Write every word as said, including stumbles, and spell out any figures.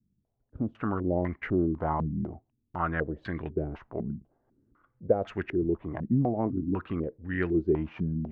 customer long-term value on every single dashboard. That's what you're looking at. You're no longer looking at realization.